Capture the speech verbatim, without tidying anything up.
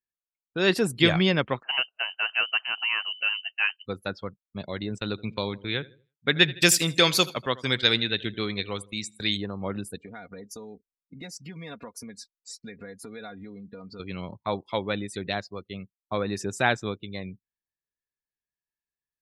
So just give Yeah. me an approximate, because that's what my audience are looking forward to hear. But the, just in terms of approximate revenue that you're doing across these three, you know, models that you have, right? So just give me an approximate split, right? So where are you in terms of, you know, how how well is your DaaS working, how well is your SaaS working, and